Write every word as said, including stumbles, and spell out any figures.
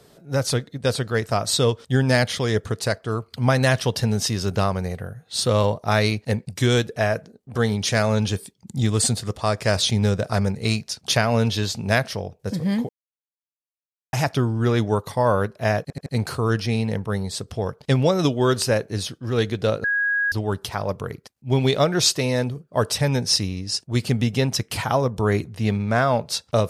That's a that's a great thought. So you're naturally a protector. My natural tendency is a dominator. So I am good at bringing challenge. If you listen to the podcast, you know that I'm an eight. Challenge is natural. That's mm-hmm. what I have to really work hard at encouraging and bringing support. And one of the words that is really good to the word calibrate. When we understand our tendencies, we can begin to calibrate the amount of